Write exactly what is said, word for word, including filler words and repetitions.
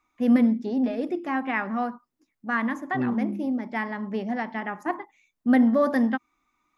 thì mình chỉ để ý tới cao trào thôi, và nó sẽ tác động ừ. đến khi mà Trà làm việc hay là Trà đọc sách, mình vô tình trong